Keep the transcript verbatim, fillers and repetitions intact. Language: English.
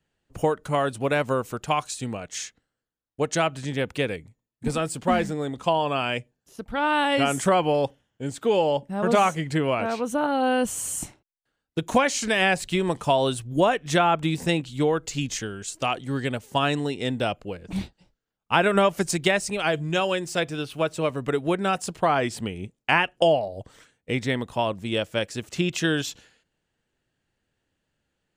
report cards, whatever, for Talks Too Much. What job did you end up getting? Because unsurprisingly, McCall and I Surprise. got in trouble in school that for was, talking too much. That was us. The question to ask you, McCall, is what job do you think your teachers thought you were going to finally end up with? I don't know if it's a guessing. I have no insight to this whatsoever, but it would not surprise me at all, A J McCall at V F X, if teachers